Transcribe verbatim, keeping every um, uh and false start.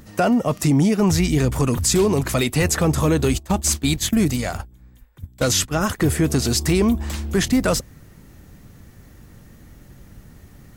Dann optimieren Sie Ihre Produktion und Qualitätskontrolle durch TopSpeech Lydia. Das sprachgeführte System besteht aus